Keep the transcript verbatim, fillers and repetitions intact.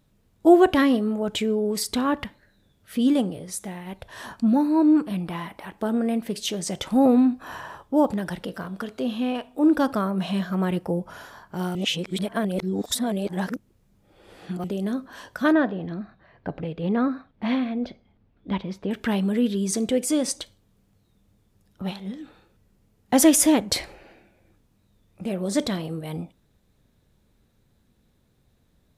Over time, what you start feeling is that mom and dad are permanent fixtures at home. वो अपना घर के काम करते हैं, उनका काम है हमारे को देना, खाना देना, कपड़े देना, and that is their primary reason to exist. Well, as I said, there was a time when